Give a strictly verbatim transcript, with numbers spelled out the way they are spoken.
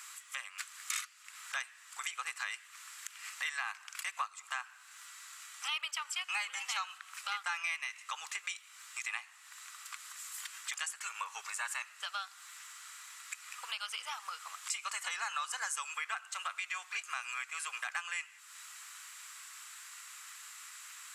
vẹn. Đây, quý vị có thể thấy đây là kết quả của chúng ta. Ngay bên trong chiếc ngay bên trong vâng. cái tai nghe này thì có một thiết bị như thế này. Chúng ta sẽ thử mở hộp này ra xem. Dạ vâng. Hộp này có dễ dàng mở không ạ? Chị có thể thấy là nó rất là giống với đoạn trong đoạn video clip mà người tiêu dùng đã đăng lên.